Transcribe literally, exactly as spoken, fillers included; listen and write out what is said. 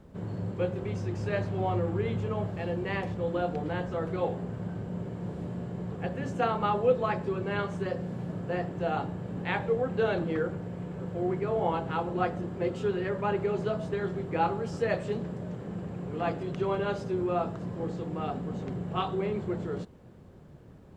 but to be successful on a regional and a national level, and that's our goal. At this time, I would like to announce that, that uh, after we're done here, before we go on, I would like to make sure that everybody goes upstairs. We've got a reception. We'd like to join us to uh, for some uh, for some hot wings, which are